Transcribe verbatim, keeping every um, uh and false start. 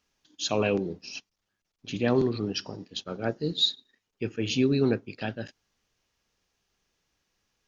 Saleu-los, gireu-los unes quantes vegades i afegiu-hi una picada fina de sal.